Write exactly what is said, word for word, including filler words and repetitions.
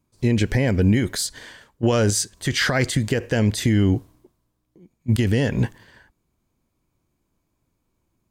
in Japan, the nukes, was to try to get them to give in.